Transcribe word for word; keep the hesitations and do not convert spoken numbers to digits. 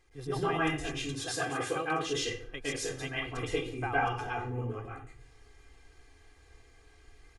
It is not my intention to set my foot out of the ship, except to make my taking bound to Admiral Milbank.